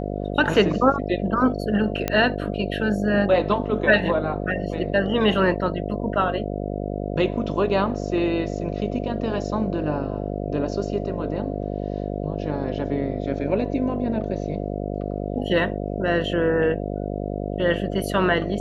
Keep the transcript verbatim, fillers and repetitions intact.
Je crois que Ah, c'est c'est Don't, c'était. Don't Look Up ou quelque chose. euh, Ouais, Don't Look Pas Up, vu. voilà. Ouais, je l'ai Ouais. pas vu, mais j'en ai entendu beaucoup parler. Bah écoute, regarde, c'est c'est une critique intéressante de la, de la société moderne. Moi, j'a- j'avais j'avais relativement bien apprécié. Ok, bah je, je vais l'ajouter sur ma liste.